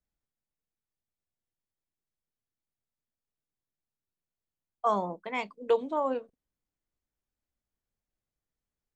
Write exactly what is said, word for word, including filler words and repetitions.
Ờ, cái này cũng đúng thôi.